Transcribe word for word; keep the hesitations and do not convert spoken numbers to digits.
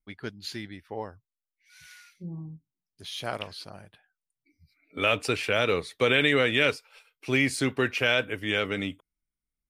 we couldn't see before. Mm. The shadow side. Lots of shadows. But anyway, yes, please super chat if you have any